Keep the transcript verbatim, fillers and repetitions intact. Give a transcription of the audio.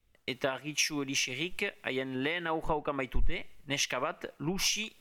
eta argitsu elixerik haien lehen aurra ukan baitute, neska bat, Lucy